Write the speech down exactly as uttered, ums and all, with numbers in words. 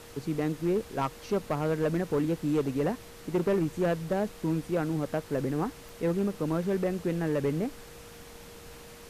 කෘෂි බැංකුවේ ලක්ෂ පහකට ලැබෙන පොලිය කීයද කියලා. ඉතින් රුපියල් විසිහත් හදාස් තුන්සිය අනූහතක් ලැබෙනවා. ඒ වගේම කොමර්ෂල් බැංකුවෙන් නම් ලැබෙන්නේ